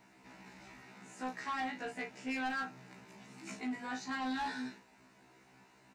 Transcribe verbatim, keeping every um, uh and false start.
So kalt, dass der Kleber in dieser Schale